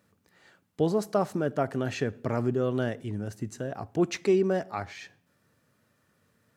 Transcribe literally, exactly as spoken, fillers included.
Pozastavme tak naše pravidelné investice a počkejme až